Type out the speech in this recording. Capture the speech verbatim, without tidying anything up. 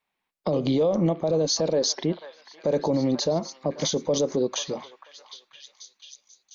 El guió no para de ser reescrit per economitzar el pressupost de producció.